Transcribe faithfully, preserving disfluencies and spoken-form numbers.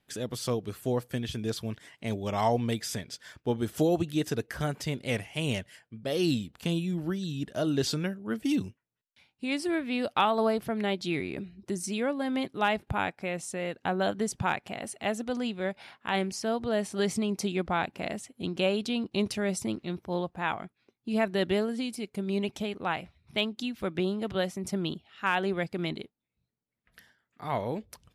episode before finishing this one and would all make sense. But before we get to the content at hand, babe, can you read a listener review? Here's a review all the way from Nigeria. The Zero Limit Life podcast said, I love this podcast. As a believer, I am so blessed listening to your podcast. Engaging, interesting, and full of power. You have the ability to communicate life. Thank you for being a blessing to me. Highly recommended. Oh,